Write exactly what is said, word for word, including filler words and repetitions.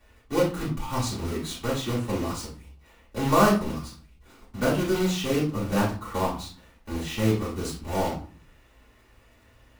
What could possibly express your philosophy, and my philosophy, better than the shape of that cross and the shape of this ball?